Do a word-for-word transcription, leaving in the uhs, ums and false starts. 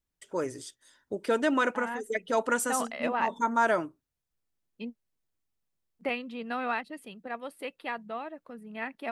coisas. O que eu demoro para Ah, fazer sim. aqui é o processo Não, de eu limpar o acho. camarão. Entendi. Não, eu acho assim, para você que adora cozinhar, que é